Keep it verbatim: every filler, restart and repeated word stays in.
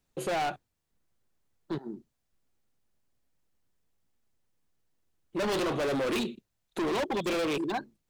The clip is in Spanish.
O sea, no, porque tú no puedes morir. Tú no, porque tú eres original.